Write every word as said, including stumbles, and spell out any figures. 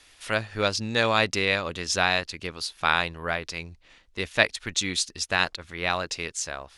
who has no idea or desire to give us fine writing, the effect produced is that of reality itself.